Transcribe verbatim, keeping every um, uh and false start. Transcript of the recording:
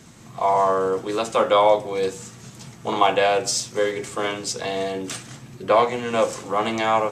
our we left our dog with one of my dad's very good friends, and the dog ended up running out of